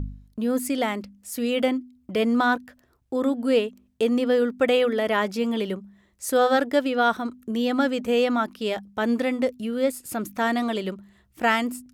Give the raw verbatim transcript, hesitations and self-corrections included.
New Zealand, Sweden, Denmark, Uruguay എന്നിവയുൾപ്പെടെയുള്ള രാജ്യങ്ങളിലും സ്വവർഗ വിവാഹം നിയമവിധേയമാക്കിയ പന്ത്രണ്ട് യുഎസ് സംസ്ഥാനങ്ങളിലും ഫ്രാൻസ്